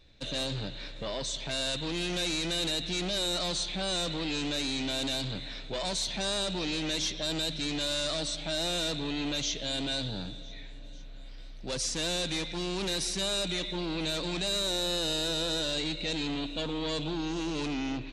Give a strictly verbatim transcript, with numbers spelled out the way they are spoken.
فأصحاب الميمنة ما أصحاب الميمنة وأصحاب المشأمة ما أصحاب المشأمة والسابقون السابقون أولئك المقربون